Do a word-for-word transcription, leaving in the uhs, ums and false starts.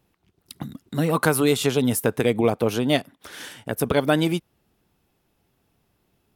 No i okazuje się, że niestety regulatorzy nie. Ja co prawda nie widzę